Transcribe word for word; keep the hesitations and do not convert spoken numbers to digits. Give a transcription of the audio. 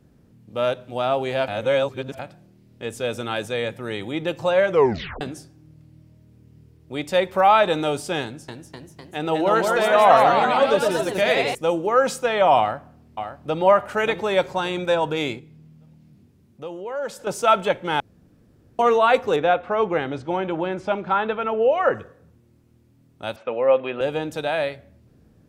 But, well, we have that. It says in Isaiah three, we declare those sins. We take pride in those sins. And the worse they are, you know this is the case, the worse they are, the more critically acclaimed they'll be. The worse the subject matter, the more likely that program is going to win some kind of an award. That's the world we live in today.